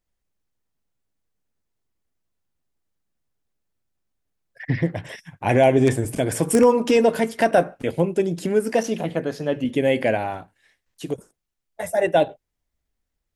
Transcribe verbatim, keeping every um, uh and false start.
あるあるですね。なんか卒論系の書き方って本当に気難しい書き方しないといけないから、結構、失敗された。